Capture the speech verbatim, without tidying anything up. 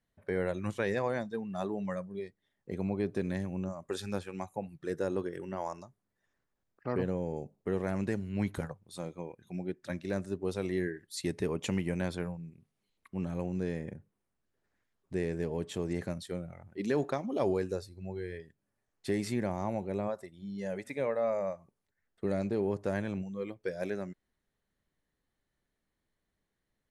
Pero nuestra idea obviamente es un álbum, ¿verdad? Porque es como que tenés una presentación más completa de lo que es una banda, Claro. pero, pero realmente es muy caro. O sea, co- es como que tranquilamente te puede salir siete ocho millones hacer un, un álbum de, de, de ocho o diez canciones, ¿verdad? Y le buscamos la vuelta, así como que, che, ¿y si grabamos acá la batería? Viste que ahora, seguramente vos estás en el mundo de los pedales también.